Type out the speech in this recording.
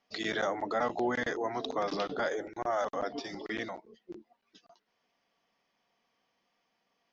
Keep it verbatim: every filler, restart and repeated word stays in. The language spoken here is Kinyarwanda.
abwira umugaragu we wamutwazaga intwaro ati ngwino